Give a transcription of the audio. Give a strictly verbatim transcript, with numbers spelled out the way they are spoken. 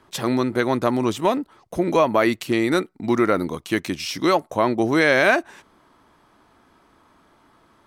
장문 백 원, 단문 오십 원, 콩과 마이케이는 무료라는 거 기억해 주시고요. 광고 후에